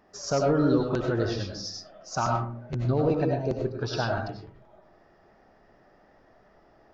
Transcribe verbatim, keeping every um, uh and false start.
several local traditions, some in no way connected with Christianity.